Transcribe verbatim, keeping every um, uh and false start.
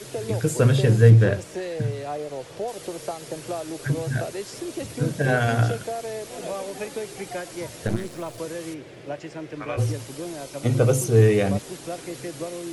القصة ماشية ازاي بقى؟ aeroporturi s-a întâmplat lucrul ăsta. Deci sunt chestiuni tehnice care... V-a oferit o explicație ministrul apărării la ce s-a întâmplat ieri cu domnul. انت بس يعني